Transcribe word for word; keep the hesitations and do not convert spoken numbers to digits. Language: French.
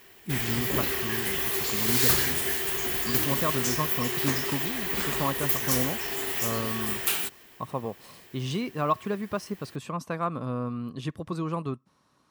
Et parce que c'est négatif. Les commentaires de gens qui ont écouté jusqu'au bout, qui se sont arrêtés à un certain moment. Euh, enfin bon. Et j'ai, alors tu l'as vu passer parce que sur Instagram, euh, j'ai proposé aux gens de